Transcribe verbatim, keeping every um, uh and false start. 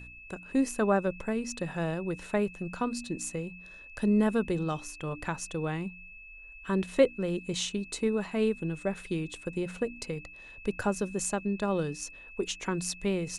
that whosoever prays to her with faith and constancy can never be lost or cast away. And fitly is she too a haven of refuge for the afflicted, because of the seven dollars which transpierced